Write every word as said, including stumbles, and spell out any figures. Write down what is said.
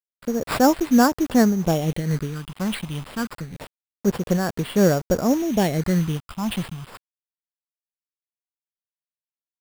so that self is not determined by identity or diversity of substance, which it cannot be sure of, but only by identity of consciousness.